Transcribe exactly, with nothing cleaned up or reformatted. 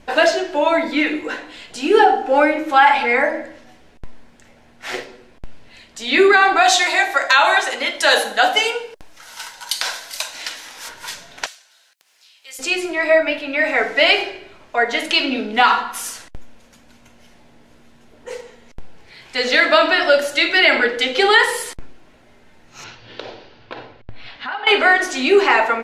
A question for you. Do you have boring flat hair? Do you round brush your hair for hours and it does nothing? Is teasing your hair making your hair big or just giving you knots? Does your bump it look stupid and ridiculous? How many birds do you have from